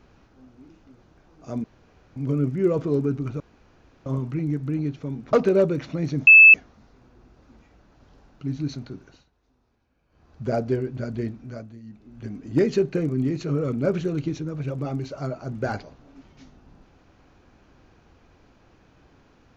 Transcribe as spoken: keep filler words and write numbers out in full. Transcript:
I'm, I'm going to veer off a little bit because I'll bring it, bring it from Alter Rebbe explains in. Please listen to this. That the that the that the the Yetzer Tov and Yetzer Hara, Nefesh Elokis and Nefesh Abamis are at battle.